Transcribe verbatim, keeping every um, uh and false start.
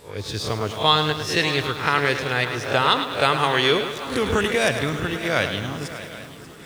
It's just so much fun. Sitting in for Conrad tonight is Dom. Dom, how are you? Doing pretty good. Doing pretty good. You know,